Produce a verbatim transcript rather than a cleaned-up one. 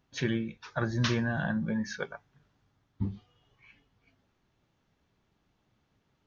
Chile, Argentina and Venezuela.